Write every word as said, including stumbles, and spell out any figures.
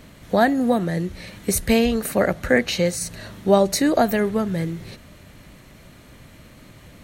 One woman is paying for a purchase while two other women